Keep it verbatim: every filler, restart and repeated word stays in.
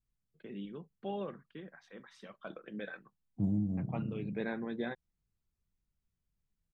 que digo, porque hace demasiado calor en verano. Sea, cuando es Mm, verano allá,